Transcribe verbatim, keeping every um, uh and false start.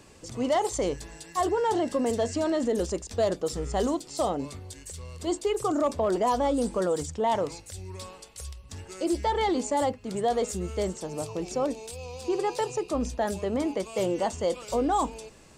Cuidarse. Algunas recomendaciones de los expertos en salud son: vestir con ropa holgada y en colores claros, evitar realizar actividades intensas bajo el sol, hidratarse constantemente, tenga sed o no,